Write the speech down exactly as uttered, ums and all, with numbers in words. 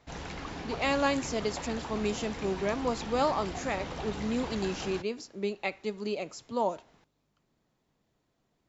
The airline said its transformation program was well on track with new initiatives being actively explored.